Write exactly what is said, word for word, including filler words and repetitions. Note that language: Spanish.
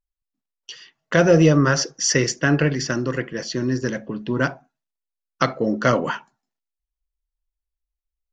Cada día más se están realizando recreaciones de la cultura Aconcagua.